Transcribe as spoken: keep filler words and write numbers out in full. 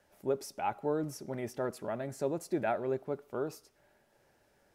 flips backwards when he starts running. So let's do that really quick first.